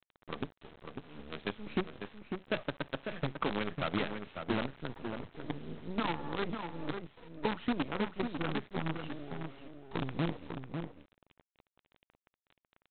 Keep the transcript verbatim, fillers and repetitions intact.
Como el caviar. No, no, o sí, a veces, a veces,